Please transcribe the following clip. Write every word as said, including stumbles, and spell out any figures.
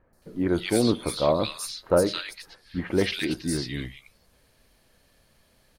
ihres Sohnes vergaß, zeigt, wie schlecht es ihr ging.